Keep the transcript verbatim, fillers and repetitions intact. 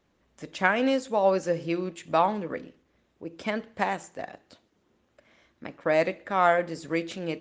The Chinese wall is a huge boundary. We can't pass that. My credit card is reaching its